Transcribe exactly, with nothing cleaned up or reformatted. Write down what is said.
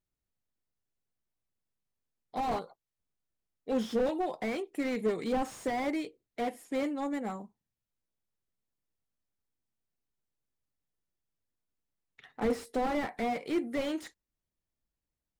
Ó, o jogo é incrível e a série é fenomenal. A história é idêntica